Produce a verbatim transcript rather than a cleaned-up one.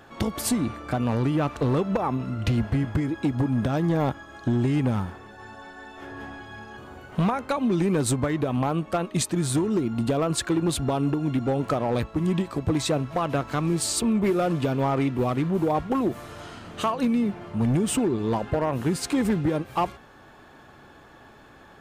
Topsy karena lihat lebam di bibir ibundanya, Lina. Makam Lina Zubaidah, mantan istri Zuli, di Jalan Sekelimus, Bandung dibongkar oleh penyidik kepolisian pada Kamis sembilan Januari dua ribu dua puluh. Hal ini menyusul laporan Rizky Febian